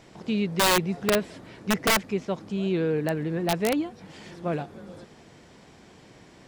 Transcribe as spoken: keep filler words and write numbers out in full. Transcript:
Du, du club, du C A F qui est sorti euh, la, la veille, voilà.